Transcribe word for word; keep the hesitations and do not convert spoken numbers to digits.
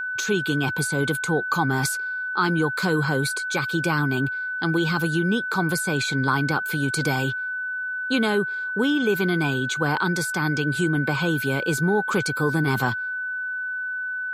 intriguing episode of Talk Commerce. I'm your co-host, Jackie Downing, and we have a unique conversation lined up for you today. You know, we live in an age where understanding human behaviour is more critical than ever.